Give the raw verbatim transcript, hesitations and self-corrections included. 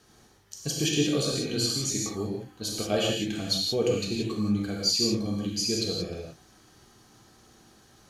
Es besteht außerdem das Risiko, dass Bereiche wie Transport und Telekommunikation komplizierter werden.